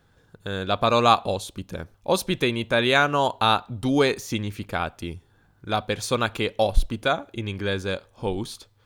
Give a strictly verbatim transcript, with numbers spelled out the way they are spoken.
eh, la parola ospite. Ospite in italiano ha due significati. La persona che ospita, in inglese host,